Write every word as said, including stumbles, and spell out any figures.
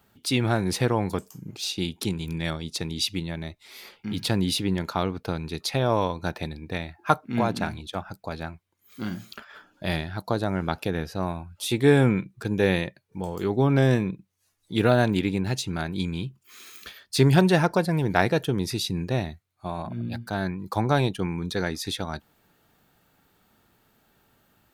찜한 새로운 것이 있긴 있네요. 이천이십이 년에 음. 이천이십이 년 가을부터 이제 체어가 되는데 학과장이죠. 음, 음. 학과장. 음. 네, 학과장을 맡게 돼서 지금 근데 뭐 요거는 일어난 일이긴 하지만 이미 지금 현재 학과장님이 나이가 좀 있으신데 어 음. 약간 건강에 좀 문제가 있으셔가지고